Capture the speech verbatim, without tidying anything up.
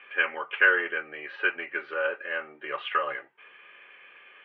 Tim were carried in the Sydney Gazette and the Australian.